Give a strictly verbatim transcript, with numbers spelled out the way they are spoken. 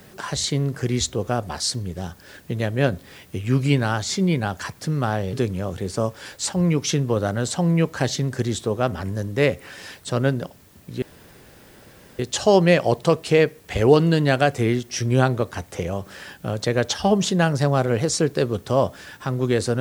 하신 그리스도가 맞습니다. 왜냐하면 육이나 신이나 같은 말등요. 그래서 성육신보다는 성육하신 그리스도가 맞는데 저는 이제 처음에 어떻게 배웠느냐가 제일 중요한 것 같아요. 어, 제가 처음 신앙생활을 했을 때부터 한국에서는